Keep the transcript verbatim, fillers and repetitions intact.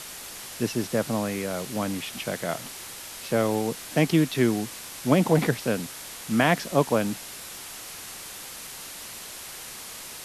this is definitely uh, one you should check out. So thank you to Wink Winkerson, Max Oakland,